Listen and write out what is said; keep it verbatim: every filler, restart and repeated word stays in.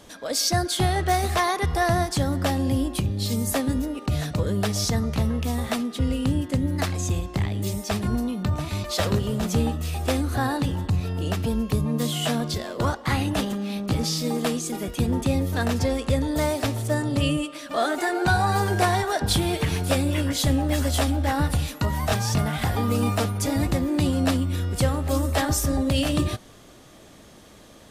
我想去北海道的酒馆里去吃三文鱼，我也想看看韩剧里的那些大眼睛美女。收音机电话里一遍遍地说着我爱你，电视里现在天天放着眼泪和分离。我的梦带我去电影神秘的城堡，我发现了哈利波特的秘密，我就不告诉你。